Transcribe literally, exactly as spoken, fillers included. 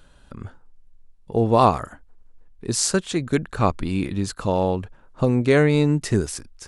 Ovar is such a good copy it is called Hungarian Tilsit.